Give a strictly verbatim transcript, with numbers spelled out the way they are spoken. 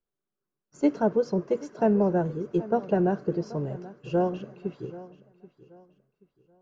Ses travaux sont extrêmement variés et portent la marque de son maître, Georges Cuvier.